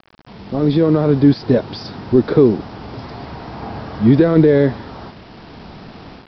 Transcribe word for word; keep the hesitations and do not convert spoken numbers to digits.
As long as you don't know how to do steps, we're cool. You down there,